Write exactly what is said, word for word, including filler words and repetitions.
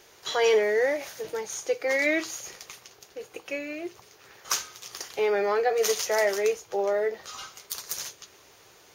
planner with my stickers. My stickers. And my mom got me this dry erase board.